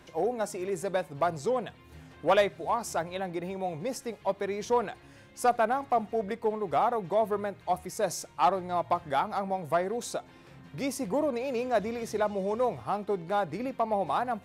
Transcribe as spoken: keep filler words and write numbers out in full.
o nga si Elizabeth Banzon. Walay puas ang ilang ginhimong misting operation sa tanang pampublikong lugar o government offices aron nga mapakgang ang mong virus. Gisiguro niini nga dili sila muhunong hangtod nga dili pa mahuman ang